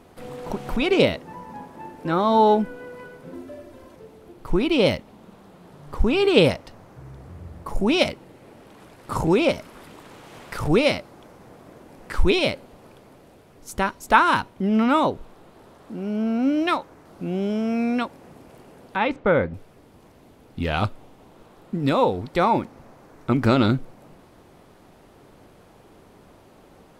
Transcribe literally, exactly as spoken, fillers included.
Qu quit it! No! Quit it! Quit it! Quit! Quit! Quit! Quit! Stop! Stop! No! No! No! Iceberg! Yeah? No, don't! I'm gonna.